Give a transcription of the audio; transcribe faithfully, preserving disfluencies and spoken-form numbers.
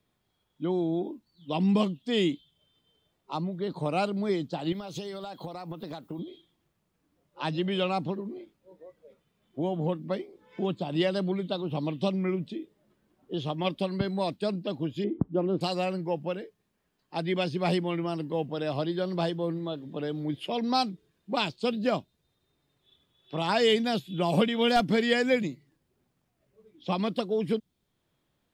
जो दमभक्ति आमुके खरार मुझे चारि मास गला खरा मत काटुनी आज भी जना पड़ुनी पुओ भोट पाई पुओ चारिआडे बुली ताको समर्थन मिलूची ये समर्थन में मुझे अत्यंत खुशी जनसाधारण उपरे आदिवासी भाई भौणी मान हरिजन भाई भौणी मुसलमान वो आश्चर्य प्राय यही लहड़ी भाया फेरी आइले समस्त कौन